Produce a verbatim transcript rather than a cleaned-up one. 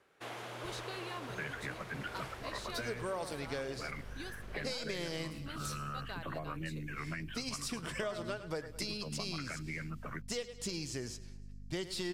to the girls and he goes, hey man, these two girls are nothing but D Ts, dick teases, bitches.